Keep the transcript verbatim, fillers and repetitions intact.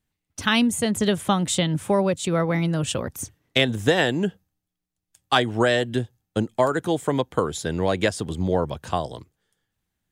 time-sensitive function for which you are wearing those shorts. And then I read an article from a person, well, I guess it was more of a column,